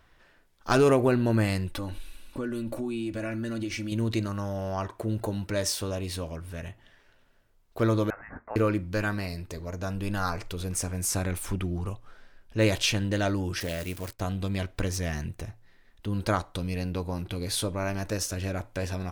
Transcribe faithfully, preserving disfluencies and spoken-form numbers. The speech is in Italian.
Adoro quel momento, quello in cui per almeno dieci minuti non ho alcun complesso da risolvere, quello dove respiro liberamente, guardando in alto senza pensare al futuro. Lei accende la luce, riportandomi al presente. D'un tratto mi rendo conto che sopra la mia testa c'era appesa una